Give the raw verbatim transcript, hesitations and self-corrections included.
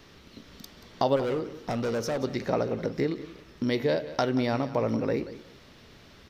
அவர்கள் அந்த தசாபுத்தி காலகட்டத்தில் மிக அருமையான பலன்களை